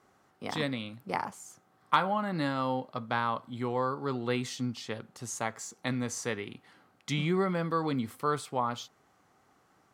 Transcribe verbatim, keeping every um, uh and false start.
Yeah. Jenny. Yes. I want to know about your relationship to Sex and the City. Do you remember when you first watched